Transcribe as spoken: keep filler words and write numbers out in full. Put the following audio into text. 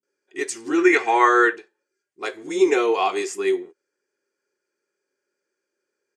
It's really hard. Like, we know, obviously,